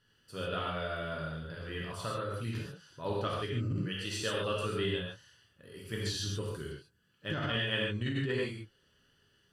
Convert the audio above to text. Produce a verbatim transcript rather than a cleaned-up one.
Dat we daar uh, weer af zouden vliegen. Maar ook dacht ik, weet je, stel dat we winnen. Ik vind het seizoen toch kut. En, ja. en, en nu denk ik,